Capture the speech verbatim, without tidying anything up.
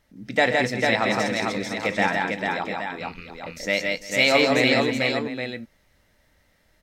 pitäytyy se hallinnassa ketään ketään. Se ei ollut meille